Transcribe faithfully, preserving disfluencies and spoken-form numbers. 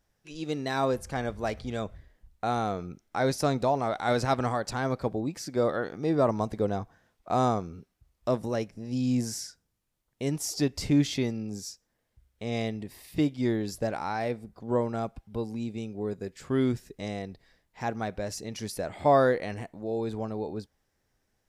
even now it's kind of like, you know, um, I was telling Dalton I, I was having a hard time a couple weeks ago, or maybe about a month ago now, um, of like these institutions and figures that I've grown up believing were the truth and had my best interest at heart and always wanted what was